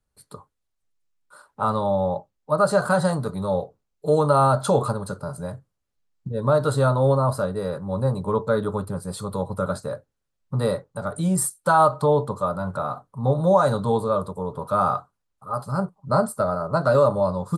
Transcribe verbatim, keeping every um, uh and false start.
ちょっと、あの、私が会社員の時のオーナー超金持ちだったんですね。で、毎年あのオーナー夫妻でもう年にご、ろっかい旅行行ってるんですね。仕事をほったらかして。で、なんかイースター島とか、なんか、モ、モアイの銅像があるところとか、あとなん、なんつったかな。なんか要はもうあの、普